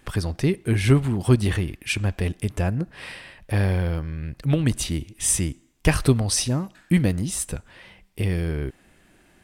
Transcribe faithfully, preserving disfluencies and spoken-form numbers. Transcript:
présenter. Je vous redirai, je m'appelle Ethan. Euh, mon métier, c'est cartomancien humaniste. Euh,